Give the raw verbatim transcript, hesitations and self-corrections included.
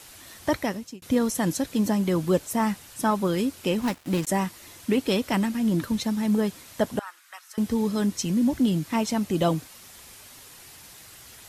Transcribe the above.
Tất cả các chỉ tiêu sản xuất kinh doanh đều vượt xa so với kế hoạch đề ra. Lũy kế cả năm hai nghìn không trăm hai mươi, tập đoàn đạt doanh thu hơn chín mươi mốt nghìn hai trăm tỷ đồng,